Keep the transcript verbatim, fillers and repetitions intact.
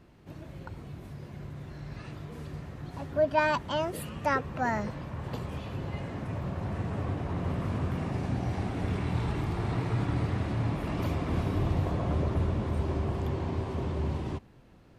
Aku dah end stopper.